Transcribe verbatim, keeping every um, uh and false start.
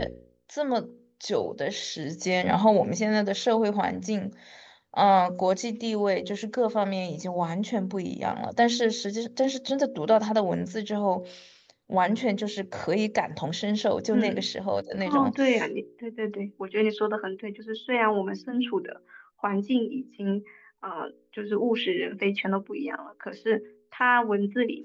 这么久的时间，然后我们现在的社会环境，嗯、呃，国际地位，就是各方面已经完全不一样了。但是实际，但是真的读到他的文字之后，完全就是可以感同身受，就那个嗯，时候的那哦，种，对呀，你对对对，我觉得你说的很对，就是虽然我们身处的环境已经啊、呃就是物是人非，全都不一样了，可是他文字里